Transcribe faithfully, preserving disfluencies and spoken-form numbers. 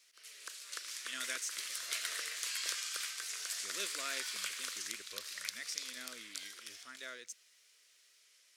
You know, that's the thing. You live life and you think you read a book, and the next thing you know, you, you, you find out it's